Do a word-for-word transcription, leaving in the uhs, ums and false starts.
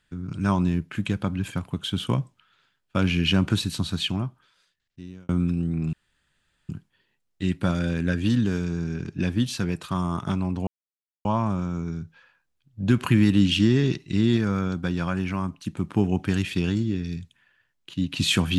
Euh, là, on n'est plus capable de faire quoi que ce soit. Enfin, j'ai j'ai un peu cette sensation-là. Et, euh, et bah, la ville, euh, la ville, ça va être un, un endroit euh, de privilégiés et euh, bah, il y aura les gens un petit peu pauvres aux périphéries et qui, qui survivent